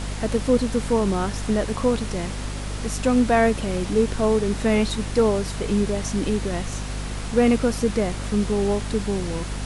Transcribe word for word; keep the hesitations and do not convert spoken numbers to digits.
at the foot of the foremast and at the quarter-deck, a strong barricade, loopholed and furnished with doors for ingress and egress, ran across the deck from bulwark to bulwark.